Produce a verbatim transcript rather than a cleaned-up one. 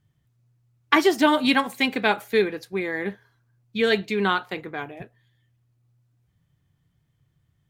I just don't, you don't think about food. It's weird. You like do not think about it.